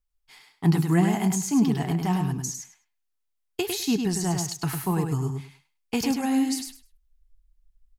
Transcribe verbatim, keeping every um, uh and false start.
and of rare and singular endowments. If she possessed a foible, it arose